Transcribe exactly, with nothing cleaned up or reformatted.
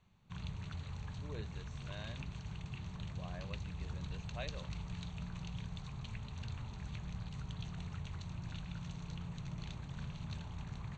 Who is this man? Why was he given this title?